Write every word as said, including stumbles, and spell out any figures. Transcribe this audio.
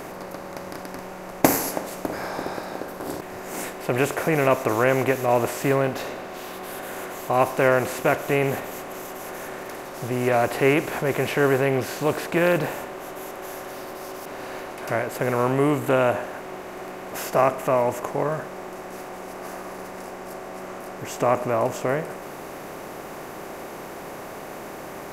So I'm just cleaning up the rim, getting all the sealant off there, inspecting the uh, tape, making sure everything looks good. All right, so I'm gonna remove the stock valve core, or stock valve, sorry.